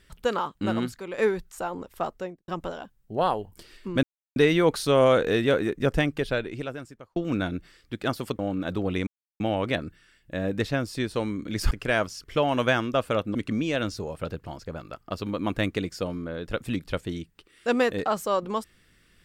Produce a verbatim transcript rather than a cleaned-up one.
när mm. de skulle ut sen för att de inte trampade det. Wow. Mm. Men det är ju också, jag, jag tänker så här, hela den situationen, du kan alltså få någon är dålig i magen. Det känns ju som liksom krävs plan att vända för att mycket mer än så för att ett plan ska vända. Alltså man tänker liksom flygtrafik. Nej, men alltså du måste